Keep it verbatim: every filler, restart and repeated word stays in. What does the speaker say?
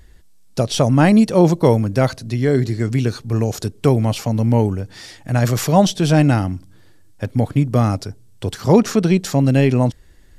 Dat zal mij niet overkomen, dacht de jeugdige wielerbelofte Thomas van der Molen en hij verfranste zijn naam. Het mocht niet baten, tot groot verdriet van de Nederlandse